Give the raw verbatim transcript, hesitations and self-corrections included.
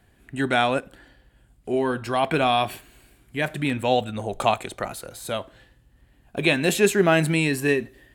your ballot or drop it off. You have to be involved in the whole caucus process. So again, this just reminds me is that